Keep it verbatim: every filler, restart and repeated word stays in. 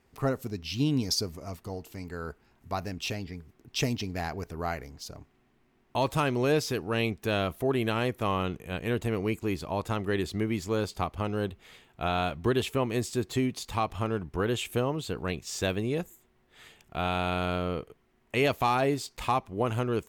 credit for the genius of, of Goldfinger by them changing changing that with the writing. So, all-time list, it ranked uh, forty-ninth on uh, Entertainment Weekly's all-time greatest movies list, top one hundred. Uh, British Film Institute's top one hundred British films, it ranked seventieth. Uh, A F I's top one hundred